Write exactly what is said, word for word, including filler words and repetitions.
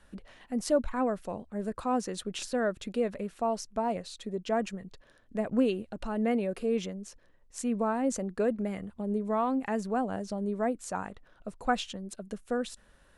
And so powerful are the causes which serve to give a false bias to the judgment, that we, upon many occasions, see wise and good men on the wrong as well as on the right side of questions of the first